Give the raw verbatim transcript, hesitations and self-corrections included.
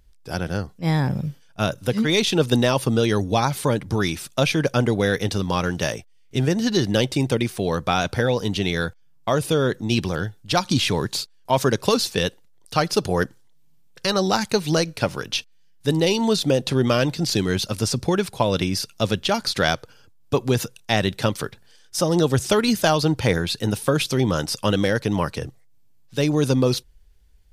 I don't know. Yeah. I don't know. Uh, the creation of the now familiar Y-front brief ushered underwear into the modern day. Invented in nineteen thirty-four by apparel engineer Arthur Niebler, jockey shorts offered a close fit, tight support, and a lack of leg coverage. The name was meant to remind consumers of the supportive qualities of a jockstrap, but with added comfort. Selling over thirty thousand pairs in the first three months on American market, they were the most